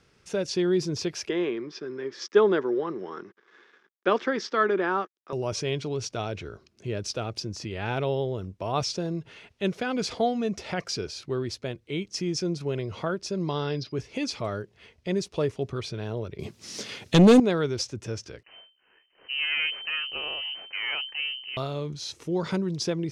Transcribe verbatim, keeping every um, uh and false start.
that series in six games, and they've still never won one. Beltre started out a Los Angeles Dodger. He had stops in Seattle and Boston and found his home in Texas, where he spent eight seasons winning hearts and minds with his heart and his playful personality. And then there are the statistics. Loves four hundred seventy